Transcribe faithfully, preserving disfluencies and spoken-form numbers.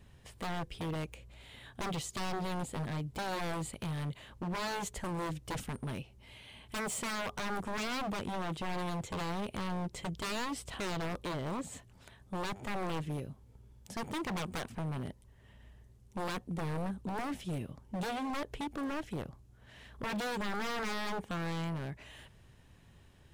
therapeutic understandings and ideas and ways to live differently. And so I'm glad that you are joining in today, and today's title is Let Them Live You. So think about that for a minute. Let them love you. Do you let people love you? Or do they, no, no, I'm fine, or